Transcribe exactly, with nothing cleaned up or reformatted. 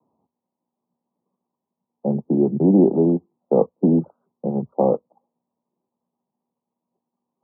And he immediately felt peace in his heart.